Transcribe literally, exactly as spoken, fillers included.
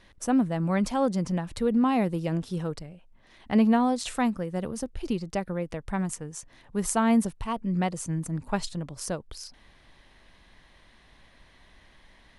Some of them were intelligent enough to admire the young Quixote, and acknowledged frankly that it was a pity to decorate their premises with signs of patent medicines and questionable soaps.